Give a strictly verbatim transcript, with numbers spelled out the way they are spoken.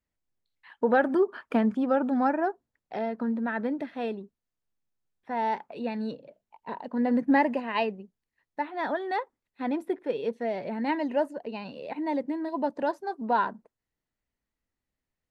وبرضو كان في برضو مرة آه كنت مع بنت خالي، فيعني كنا بنتمرجح عادي. فاحنا قلنا هنمسك في, في هنعمل راس، يعني احنا الاتنين نخبط راسنا في بعض.